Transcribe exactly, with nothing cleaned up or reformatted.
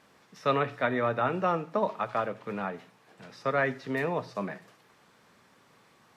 その光はだんだんと明るくなり、空一面を染め、